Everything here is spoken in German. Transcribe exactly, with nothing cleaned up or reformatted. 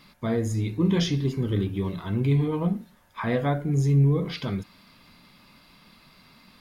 Weil sie unterschiedlichen Religionen angehören, heiraten sie nur standesgemäß.